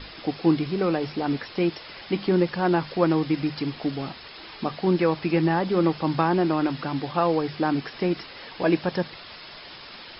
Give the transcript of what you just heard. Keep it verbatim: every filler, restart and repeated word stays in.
Kundi hilo la Islamic State likionekana kuwa na udhibiti mkubwa. Makundi ya wapiganaji wanaopambana na wanamgambo hao wa Islamic State walipata